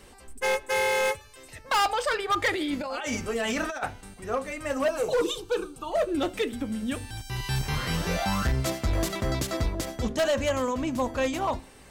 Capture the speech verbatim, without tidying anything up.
¡Vamos, Olivo querido! ¡Ay, doña Irda! ¡Cuidado que ahí me duele! ¡Uy, perdón, querido mío! ¿Ustedes vieron lo mismo que yo?